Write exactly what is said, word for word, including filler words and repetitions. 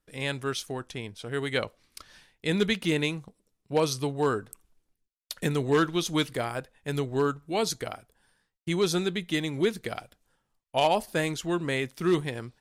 and verse fourteen. So here we go. In the beginning was the Word, and the Word was with God, and the Word was God. He was in the beginning with God. All things were made through him,